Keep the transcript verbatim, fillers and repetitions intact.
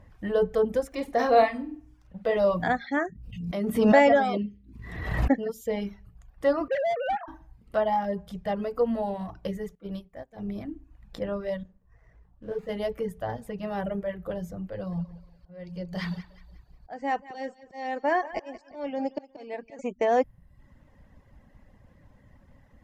lo tontos que estaban, pero Ajá, encima pero también, no sé, tengo que verla para quitarme como esa espinita también. Quiero ver lo seria que está. Sé que me va a romper el corazón, pero a ver qué tal. o sea, pues de verdad es como el único spoiler que sí te doy.